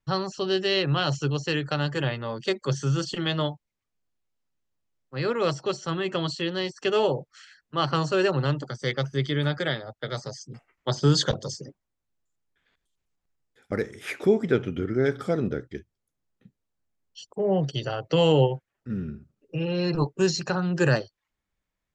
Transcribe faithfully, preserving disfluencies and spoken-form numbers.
半袖でまあ過ごせるかなくらいの結構涼しめの、まあ、夜は少し寒いかもしれないですけど、まあ半袖でもなんとか生活できるなくらいの暖かさですね。まあ涼しかったですね。あれ、飛行機だとどれぐらいかかるんだっけ？飛行機だと、うん。えー、ろくじかんぐらい。